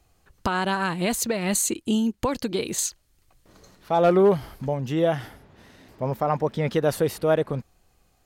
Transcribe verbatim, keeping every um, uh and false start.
Para a S B S em português. Fala, Lu. Bom dia. Vamos falar um pouquinho aqui da sua história com